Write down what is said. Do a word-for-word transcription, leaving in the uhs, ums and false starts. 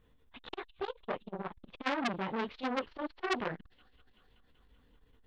I can't face what you want to tell me that makes you look so sober.